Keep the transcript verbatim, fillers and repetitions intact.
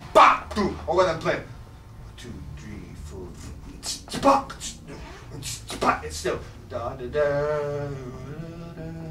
Bop! I'll let them play. Two, three, four. Bop! It's still. Da da da.